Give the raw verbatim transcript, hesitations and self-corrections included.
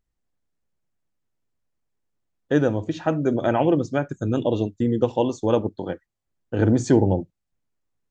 ايه ده؟ ما فيش حد، انا عمري ما سمعت فنان ارجنتيني ده خالص ولا برتغالي غير ميسي ورونالدو.